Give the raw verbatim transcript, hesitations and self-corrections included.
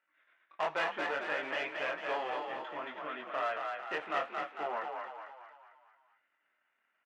I'll bet you that they make that goal in twenty twenty-five, if not before.